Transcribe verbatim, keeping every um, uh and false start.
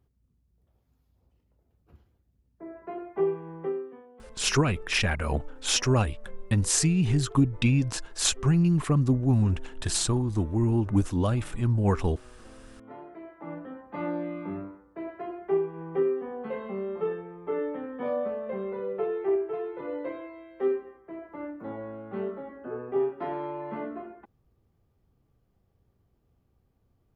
Strike, shadow, strike, and see his good deeds springing from the wound to sow the world with life immortal.